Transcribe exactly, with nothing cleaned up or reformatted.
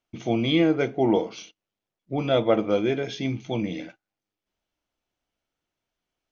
Simfonia de colors, una verdadera simfonia.